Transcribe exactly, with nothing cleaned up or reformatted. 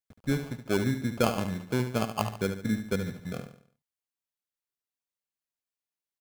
Acción política amistosa hasta el cristianismo.